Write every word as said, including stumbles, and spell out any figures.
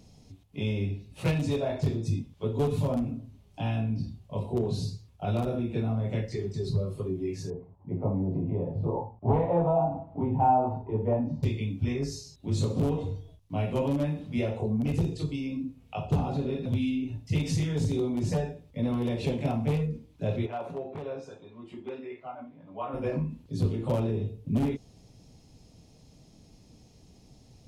a frenzy of activity, but good fun, and of course, a lot of economic activity as well for the V X A, the community here. So wherever we have events taking place, we support my government. We are committed to being a part of it. We take seriously when we said in our election campaign that we have four pillars in which we build the economy, and one of them is what we call a new